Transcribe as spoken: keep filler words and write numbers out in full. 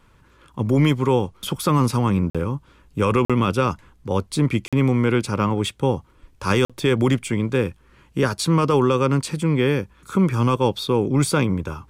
몸이 불어 속상한 상황인데요. 여름을 맞아 멋진 비키니 몸매를 자랑하고 싶어 다이어트에 몰입 중인데 이 아침마다 올라가는 체중계에 큰 변화가 없어 울상입니다.